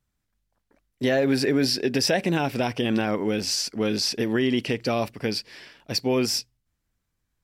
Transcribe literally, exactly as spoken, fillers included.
Yeah, it was. It was the second half of that game. Now it was was it really kicked off because I suppose